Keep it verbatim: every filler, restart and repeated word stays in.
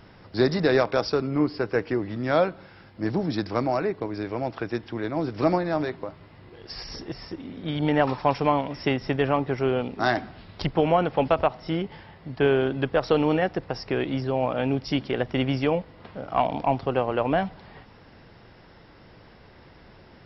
Vous avez dit d'ailleurs personne n'ose s'attaquer au Guignol, mais vous, vous y êtes vraiment allé, quoi. Vous avez vraiment traité de tous les noms, vous êtes vraiment énervé, quoi. C'est, c'est, ils m'énervent, franchement. C'est des gens que je, ouais. qui, pour moi, ne font pas partie de, de personnes honnêtes parce qu'ils ont un outil qui est la télévision en, entre leurs, leurs mains.